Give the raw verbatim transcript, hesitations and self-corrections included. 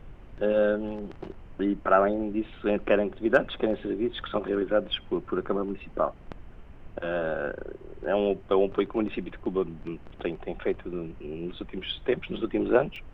Um, e para além disso, querem atividades, querem serviços que são realizados por, por a Câmara Municipal. Uh, é, um, é um apoio que o município de Cuba tem, tem feito nos últimos tempos, nos últimos anos.